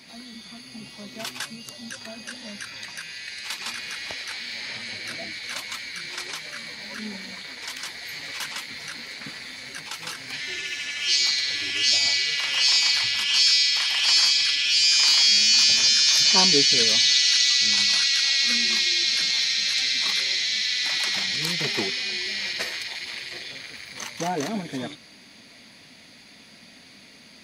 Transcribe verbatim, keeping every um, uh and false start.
ข้ามเฉยๆเหรอนี่จะตูดว่าแล้วมันขยับ